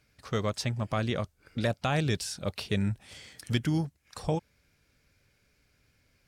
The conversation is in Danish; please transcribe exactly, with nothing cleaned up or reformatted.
kunne jeg godt tænke mig bare lige at lære dig lidt at kende. Vil du kort